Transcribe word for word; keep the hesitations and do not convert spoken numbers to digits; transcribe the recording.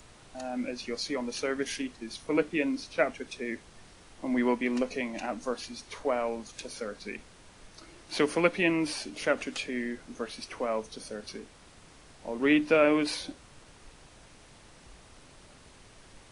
um, as you'll see on the service sheet, is Philippians chapter two, and we will be looking at verses twelve to thirty. So Philippians chapter two, verses twelve to thirty. I'll read those.